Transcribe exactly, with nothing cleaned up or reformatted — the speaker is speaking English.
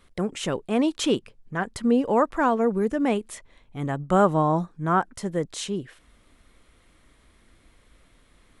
Don't show any cheek, not to me or Prowler, we're the mates, and above all, not to the chief.